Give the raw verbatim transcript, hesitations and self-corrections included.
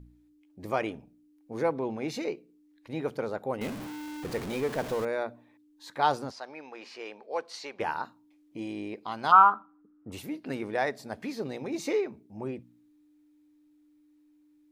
Дворим. Уже был Моисей. Книга Второзакония – это книга, которая сказана самим Моисеем от себя, и она действительно является написанной Моисеем. Мы